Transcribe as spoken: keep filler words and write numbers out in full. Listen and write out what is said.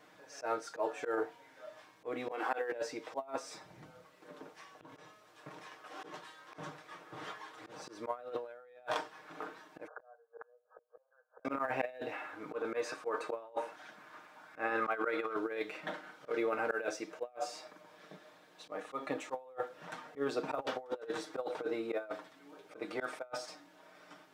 Sound Sculpture O D one hundred S E Plus. This is my little area. I've got a seminar head with a Mesa four twelve and my regular rig O D one hundred S E Plus. It's my foot controller. Here's a pedal board that I just built for the uh, for the Gear Fest.